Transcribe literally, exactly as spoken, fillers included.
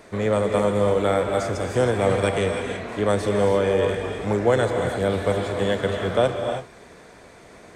Me iban notando la, las sensaciones, la verdad que iban siendo eh, muy buenas, pero al final los plazos se tenían que respetar.